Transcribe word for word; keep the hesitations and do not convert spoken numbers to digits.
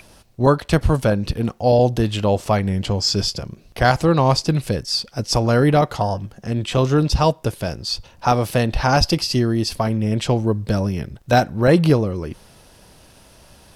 Work to prevent an all-digital financial system. Catherine Austin Fitts at Solari dot com and Children's Health Defense have a fantastic series, Financial Rebellion, that regularly